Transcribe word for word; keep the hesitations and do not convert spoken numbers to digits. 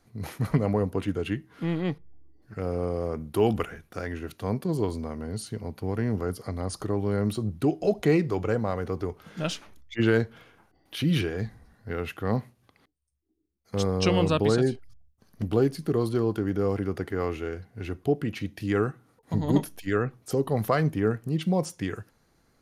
na mojom počítači. Mm-hmm. Uh, dobre, takže v tomto zozname si otvorím vec a naskrolujem. Do, OK, dobre, máme to tu. Dáš? Čiže, čiže, Jožko, uh, čo mám zapísať? Blade, Blade si tu rozdelil tie videohry do takého, že, že popiči tier, uh-huh. good tier, celkom fine tier, nič moc tier.